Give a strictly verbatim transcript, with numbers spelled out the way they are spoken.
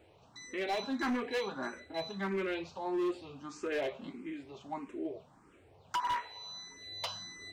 And I think I'm okay with that. I think I'm going to install this and just say I can't use this one tool.